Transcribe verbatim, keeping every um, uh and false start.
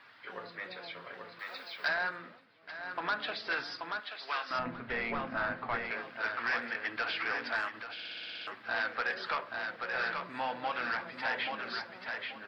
What is Manchester like? What is Manchester like? Um, um, well, Manchester's well, Manchester's well known for being well uh, quite a, a grim industrial town, uh, but it's got uh, but it's got more modern reputation. More modern reputation.